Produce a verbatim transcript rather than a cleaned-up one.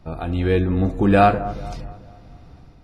a nivel muscular.